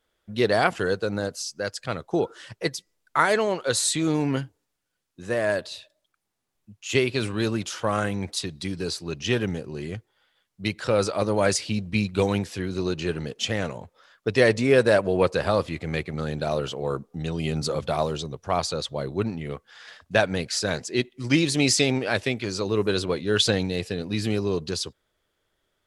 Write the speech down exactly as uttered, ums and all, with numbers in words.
get after it, then that's that's kind of cool. It's I don't assume that Jake is really trying to do this legitimately, because otherwise he'd be going through the legitimate channel. But the idea that, well, what the hell, if you can make a million dollars or millions of dollars in the process, why wouldn't you? That makes sense. It leaves me seeing, I think is a little bit as what you're saying, Nathan. It leaves me a little disappointed